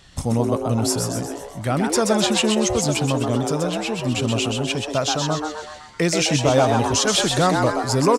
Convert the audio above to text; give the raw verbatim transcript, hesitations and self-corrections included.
אחרונות בנושא הזה. גם מצד האנשים שמאושפזים שם, וגם מצד האנשים שעובדים שם, שאומרים שהייתה שם איזושהי בעיה, ואני חושב שגם, זה לא